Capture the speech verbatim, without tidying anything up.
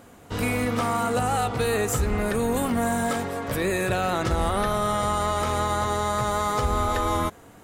की माला पे सिमरू मैं तेरा नाम।